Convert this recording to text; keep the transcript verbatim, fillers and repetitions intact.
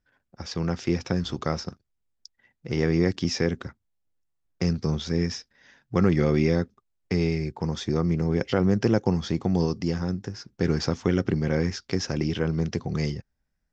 hacer una fiesta en su casa. Ella vive aquí cerca. Entonces, bueno, yo había eh, conocido a mi novia. Realmente la conocí como dos días antes, pero esa fue la primera vez que salí realmente con ella.